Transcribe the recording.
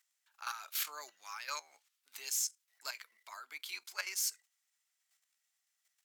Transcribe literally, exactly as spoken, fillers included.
Uh, for a while, this, like, barbecue place